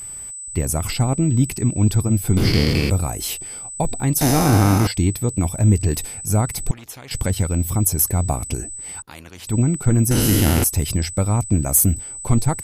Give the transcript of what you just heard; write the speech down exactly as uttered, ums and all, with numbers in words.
Der Sachschaden liegt im unteren fünfstelligen Bereich. Ob ein Zusammenhang besteht, wird noch ermittelt, sagt Polizeisprecherin Franziska Bartel. Einrichtungen können sich sicherheitstechnisch beraten lassen. Kontakt